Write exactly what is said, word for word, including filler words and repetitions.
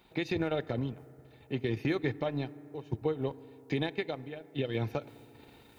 que ese no era el camino y que decidió que España o su pueblo tenía que cambiar y avanzar.